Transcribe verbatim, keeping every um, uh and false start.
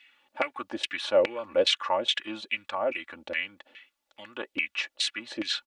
How could this be so unless Christ is entirely contained under each species?